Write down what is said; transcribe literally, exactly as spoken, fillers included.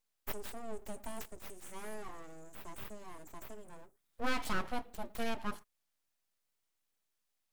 fonction ou tata ce que tu faisais, euh, c'est assez, euh, c'est assez rigolo. Ouais, puis un peu de pop-up.